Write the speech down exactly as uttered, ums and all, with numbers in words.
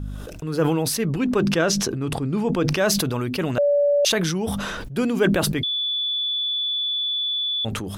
Nous avons lancé Brut Podcast, notre nouveau podcast dans lequel on a chaque jour de nouvelles perspectives. Entour.